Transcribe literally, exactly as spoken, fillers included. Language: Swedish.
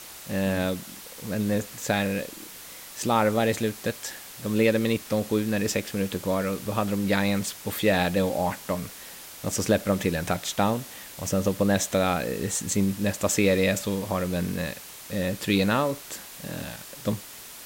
Eh, men så här slarvar i slutet. De leder med nitton sju när det är sex minuter kvar, och då hade de Giants på fjärde och arton. Och så släpper de till en touchdown. Och sen så på nästa, sin nästa serie så har de en eh, three and out. Eh, de